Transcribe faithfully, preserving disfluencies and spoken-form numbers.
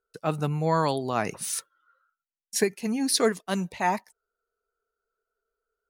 of the moral life. So can you sort of unpack?